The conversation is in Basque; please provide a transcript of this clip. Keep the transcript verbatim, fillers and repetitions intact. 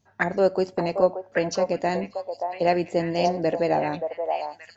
ardo ekoizpeneko prentsaketan erabiltzen den berbera da.